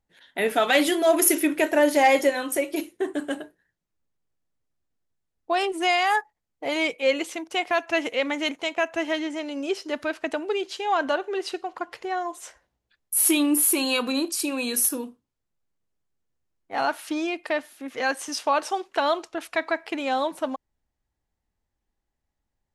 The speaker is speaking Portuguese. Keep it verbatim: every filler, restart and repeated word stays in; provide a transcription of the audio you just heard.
Aí me fala, vai de novo esse filme que é tragédia, né? Não sei o quê. Pois é, ele, ele sempre tem aquela tragédia, mas ele tem aquela tragédia no início, depois fica tão bonitinho. Eu adoro como eles ficam com a criança. Sim, sim, é bonitinho isso. Ela fica, fi- elas se esforçam tanto pra ficar com a criança.